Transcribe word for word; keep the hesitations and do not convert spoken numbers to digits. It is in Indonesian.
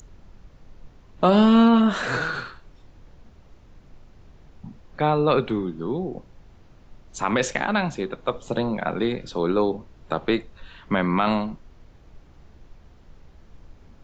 Ah, kalau dulu sampai sekarang sih tetap sering kali solo. Tapi memang